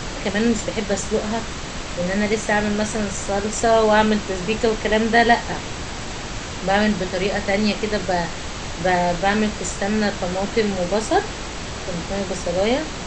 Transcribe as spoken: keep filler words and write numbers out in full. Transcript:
كمان مش بحب اسلقها ان انا لسه اعمل مثلا الصلصه واعمل تسبيكه والكلام ده، لا بعمل بطريقه تانية كده. ب... ب... بعمل في السمنه طماطم وبصل، طماطم بصلايه